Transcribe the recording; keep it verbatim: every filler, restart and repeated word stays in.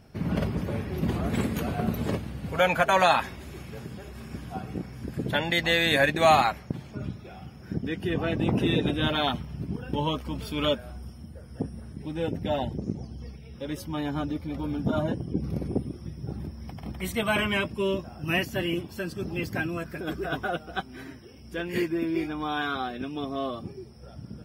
उड़न खटोला, चंडी देवी हरिद्वार। देखिए भाई, देखिए नजारा बहुत खूबसूरत, कुदरत का करिश्मा यहाँ देखने को मिलता है। इसके बारे में आपको महेश सर संस्कृत में इसका अनुवाद करना। चंडी देवी नमाय नमः।